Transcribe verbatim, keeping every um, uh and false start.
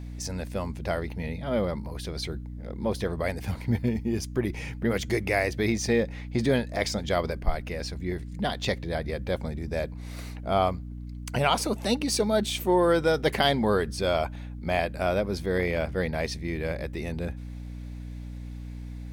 is in the film photography community. I mean, most of us are, uh, most everybody in the film community is pretty pretty much good guys, but he's uh, he's doing an excellent job with that podcast. So if you've not checked it out yet, definitely do that. Um, and also, thank you so much for the, the kind words, uh, Matt. Uh, that was very, uh, very nice of you to, at the end of